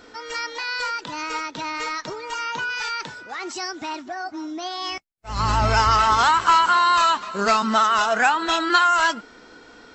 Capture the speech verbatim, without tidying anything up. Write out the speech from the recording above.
Rama, Rama,